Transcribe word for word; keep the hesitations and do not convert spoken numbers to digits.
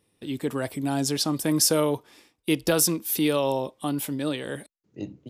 that you could recognize or something. So it doesn't feel unfamiliar. It,